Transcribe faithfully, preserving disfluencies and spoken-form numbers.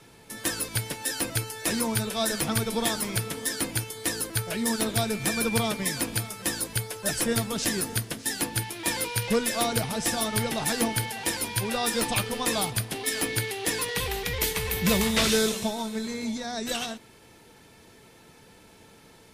عيون الغالي محمد برامي، عيون الغالي محمد برامي، حسين الرشيد، كل آل حسان، ويلا حيهم اولاد يطعكم الله. يلا للقوم لي يا يا